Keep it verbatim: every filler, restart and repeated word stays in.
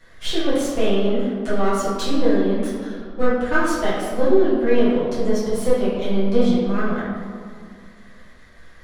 With Spain, the loss of two millions, were prospects little agreeable to this pacific and indigent monarch.